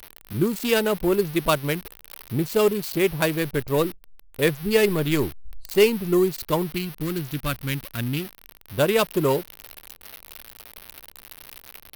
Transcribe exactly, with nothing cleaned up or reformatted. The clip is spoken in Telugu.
Louisiana police department, Missouri state highway petrol, FBI మరియు Saint Louis county police department అన్నీ దర్యాప్తులో